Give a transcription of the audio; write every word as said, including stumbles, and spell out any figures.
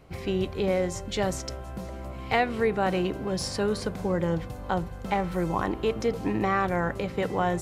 Feat is just, everybody was so supportive of everyone. It didn't matter if it was